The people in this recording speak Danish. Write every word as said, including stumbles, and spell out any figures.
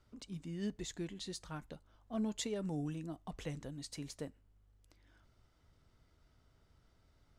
i hvide beskyttelsesdragter og noterer målinger og planternes tilstand.